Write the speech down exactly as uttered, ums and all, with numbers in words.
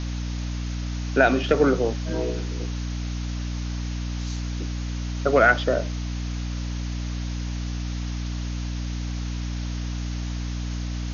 لا مش تاكل لحوم، تاكل اعشاب.